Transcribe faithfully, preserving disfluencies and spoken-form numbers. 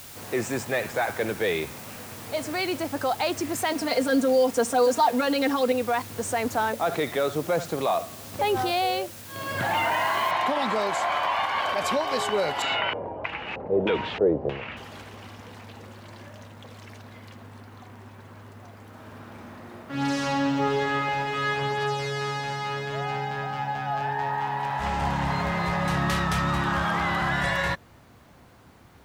is this next act going to be? It's really difficult. eighty percent of it is underwater, so it's like running and holding your breath at the same time. OK, girls, well, best of luck. Thank you. Come on, girls. Let's hope this works. It looks freezing.